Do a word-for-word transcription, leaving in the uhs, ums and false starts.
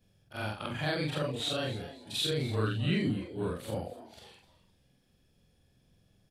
Uh, I'm having trouble saying that, seeing where you were at fault.